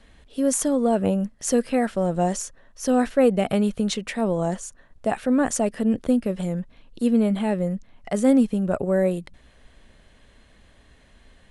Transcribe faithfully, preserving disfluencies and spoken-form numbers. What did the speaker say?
He was so loving, so careful of us, so afraid that anything should trouble us, that for months I couldn't think of him, even in heaven, as anything but worried.